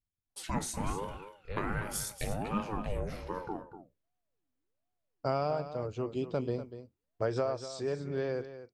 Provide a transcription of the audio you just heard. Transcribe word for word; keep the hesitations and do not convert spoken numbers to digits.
Ah, então, joguei também. Mas a série é